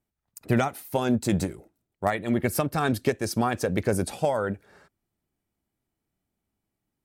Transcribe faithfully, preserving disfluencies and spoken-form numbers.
they're not fun to do, right? And we can sometimes get this mindset because it's hard